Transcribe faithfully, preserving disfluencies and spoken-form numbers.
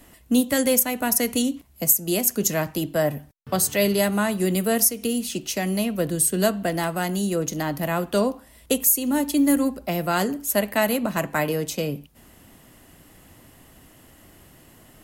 નીતલ દેસાઈ પાસેથી એસબીએસ ગુજરાતી પર. ઓસ્ટ્રેલિયામાં યુનિવર્સિટી શિક્ષણને વધુ સુલભ બનાવવાની યોજના ધરાવતો એક સીમાચિહ્નરૂપ અહેવાલ સરકારે બહાર પાડ્યો છે.